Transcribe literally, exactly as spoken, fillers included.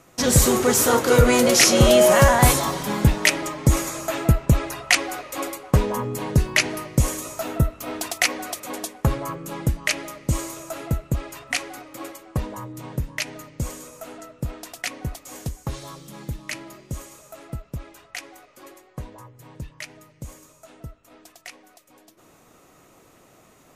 Just super soaker in the sheets, high.